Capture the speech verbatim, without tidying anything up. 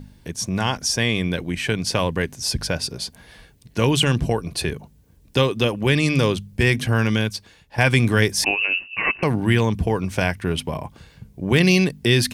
It's not saying that we shouldn't celebrate the successes. Those are important too. The, the winning those big tournaments, having great seasons, a real important factor as well. Winning is